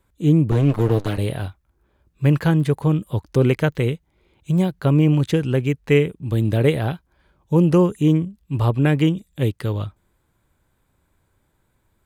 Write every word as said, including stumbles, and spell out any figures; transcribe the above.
ᱤᱧ ᱵᱟᱹᱧ ᱜᱚᱲᱚ ᱫᱟᱲᱮᱭᱟᱜᱼᱟ, ᱢᱮᱱᱠᱷᱟᱱ ᱡᱚᱠᱷᱚᱱ ᱚᱠᱛᱚ ᱞᱮᱠᱟᱛᱮ ᱤᱧᱟᱹᱜ ᱠᱟᱹᱢᱤ ᱢᱩᱪᱟᱹᱫ ᱞᱟᱹᱜᱤᱫᱛᱮ ᱵᱟᱹᱧ ᱫᱟᱲᱮᱭᱟᱜᱼᱟ ᱩᱱᱫᱚ ᱤᱧ ᱵᱷᱟᱵᱽᱱᱟᱜᱮᱧ ᱟᱹᱭᱠᱟᱹᱣᱟ ᱾